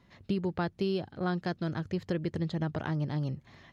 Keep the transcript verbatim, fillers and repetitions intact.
Di Bupati Langkat nonaktif terbit rencana perangin-angin.